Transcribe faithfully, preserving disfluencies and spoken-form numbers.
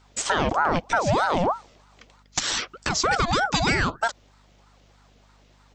Sì, è così. Assolutamente no.